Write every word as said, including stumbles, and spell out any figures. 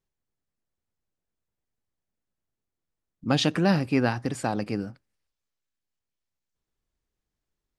ما شكلها كده هترسى على كده.